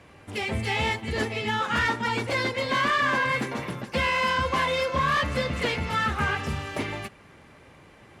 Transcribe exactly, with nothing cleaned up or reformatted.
Can't stand to look in your eyes while you're telling me lies. Girl, why do you want to take my